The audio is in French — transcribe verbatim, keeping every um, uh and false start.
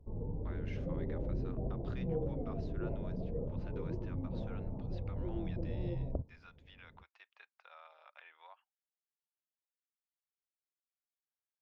Ouais, je ferai gaffe à ça. Après, du coup, Barcelone, ouais, si tu me conseilles de rester à Barcelone principalement, ou il y a des des autres villes à côté peut-être à aller voir?